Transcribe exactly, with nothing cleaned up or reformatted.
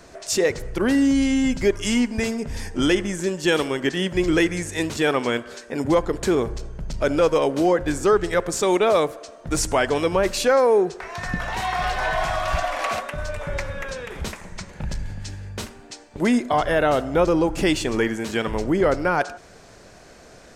Check three. Good evening, ladies and gentlemen. Good evening, ladies and gentlemen, and welcome to another award-deserving episode of the Spike on the Mic Show. We are at our another location, ladies and gentlemen. We are not